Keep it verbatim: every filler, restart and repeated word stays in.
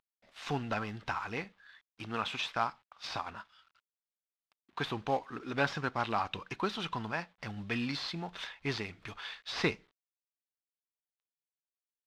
fondamentale in una società sana. Questo un po' l'abbiamo sempre parlato, e questo secondo me è un bellissimo esempio. Se